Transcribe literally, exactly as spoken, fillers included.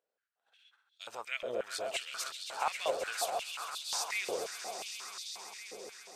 I thought that one was interesting. How about this one? Steelers.